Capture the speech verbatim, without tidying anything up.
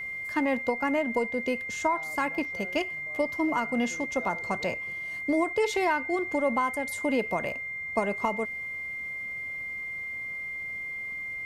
খানের দোকানের বৈদ্যুতিক শর্ট সার্কিট থেকে প্রথম আগুনের সূত্রপাত ঘটে। মুহূর্তে সেই আগুন পুরো বাজার ছড়িয়ে পড়ে। পরে খবর